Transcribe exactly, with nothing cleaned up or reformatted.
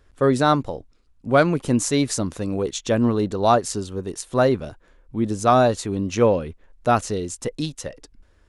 For example, when we conceive something which generally delights us with its flavour, we desire to enjoy, that is, to eat it.